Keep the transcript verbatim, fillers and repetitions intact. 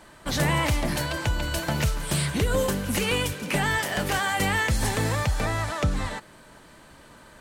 Люди